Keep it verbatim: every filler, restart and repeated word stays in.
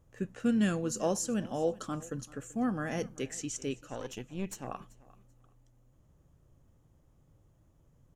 Pupuno was also an all-conference performer at Dixie State College of Utah.